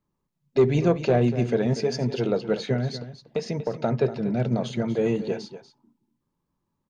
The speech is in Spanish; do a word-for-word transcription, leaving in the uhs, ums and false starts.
Debido a que hay diferencias entre las versiones, es importante tener noción de ellas.